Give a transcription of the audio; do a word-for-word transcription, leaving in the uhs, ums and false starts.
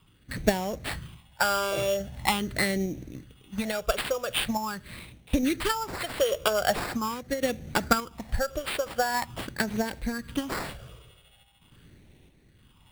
belt, uh, and, and, you know, but so much more. Can you tell us just a, a, a small bit of, about the purpose of that, of that practice?